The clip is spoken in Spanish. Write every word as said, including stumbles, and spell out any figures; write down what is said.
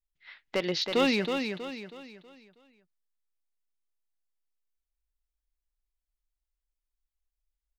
Telestudio.